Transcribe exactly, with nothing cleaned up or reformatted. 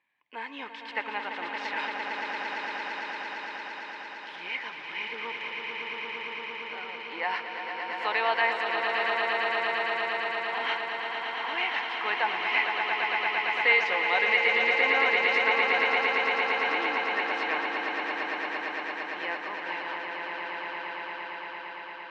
何を聞きたくなかったのかしら。家が燃える音。いや、それは大好き。声が聞こえたのね。聖書を丸めて耳栓代わりにしたので。何の声かしら。いや、今回は